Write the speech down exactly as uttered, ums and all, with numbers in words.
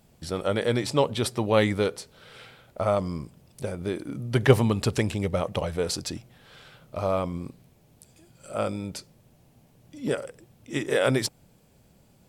And, and, and it's not just the way that um, the, the government are thinking about diversity. Um, and, yeah, it, and it's